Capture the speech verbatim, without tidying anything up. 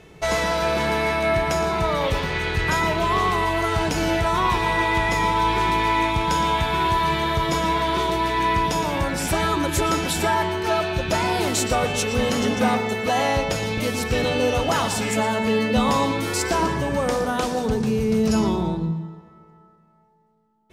Start your engine, drop the flag. It's been a little while since I've been gone. Stop the world, I wanna get on.